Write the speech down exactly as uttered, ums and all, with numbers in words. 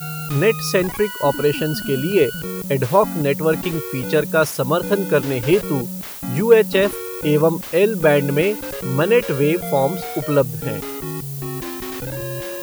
Net-centric operations के लिए ad hoc networking feature का समर्थन करने हेतु यू एच एफ एवं एल बैंड में मनेट वेव फॉर्म्स उपलब्ध हैं।